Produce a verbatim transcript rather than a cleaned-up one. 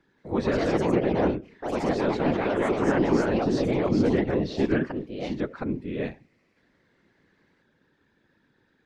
고세한 세월에는 고세한 선지자가 하나님의 지식이 없어질 현실을 지적한 뒤에